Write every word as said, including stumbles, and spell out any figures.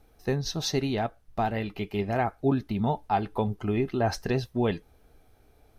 El ascenso sería para el que quedara último al concluir las tres vueltas.